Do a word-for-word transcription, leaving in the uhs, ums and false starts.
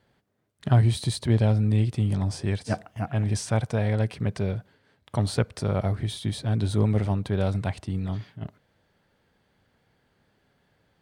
Augustus tweeduizend negentien gelanceerd. Ja, ja. En gestart eigenlijk met de, het concept uh, augustus, hè, de zomer van tweeduizend achttien dan. Ja.